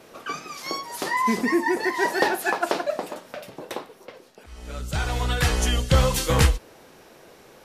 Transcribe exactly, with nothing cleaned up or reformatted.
Cause I don't wanna let you go, go.